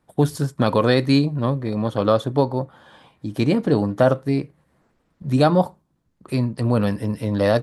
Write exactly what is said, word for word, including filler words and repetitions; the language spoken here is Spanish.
Justo me acordé de ti, ¿no? Que hemos hablado hace poco, y quería preguntarte, digamos, en, en, bueno, en, en- en la edad